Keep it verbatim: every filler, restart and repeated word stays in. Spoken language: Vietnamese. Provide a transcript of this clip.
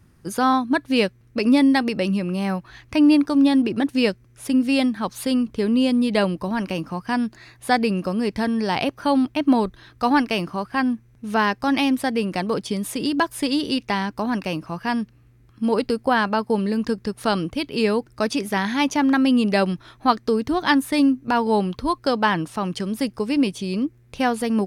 Do mất việc, bệnh nhân đang bị bệnh hiểm nghèo, thanh niên công nhân bị mất việc, sinh viên, học sinh, thiếu niên, nhi đồng có hoàn cảnh khó khăn, gia đình có người thân là ép không, ép một có hoàn cảnh khó khăn và con em gia đình cán bộ chiến sĩ, bác sĩ, y tá có hoàn cảnh khó khăn. Mỗi túi quà bao gồm lương thực thực phẩm thiết yếu có trị giá hai trăm năm mươi nghìn đồng hoặc túi thuốc an sinh bao gồm thuốc cơ bản phòng chống dịch covid mười chín theo danh mục